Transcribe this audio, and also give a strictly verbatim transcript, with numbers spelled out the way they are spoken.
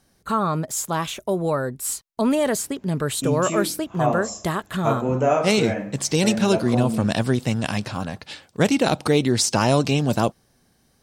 com slash awards. Only at a Sleep Number store or sleep number dot com. Hey, it's Danny Pellegrino from Everything Iconic. Ready to upgrade your style game without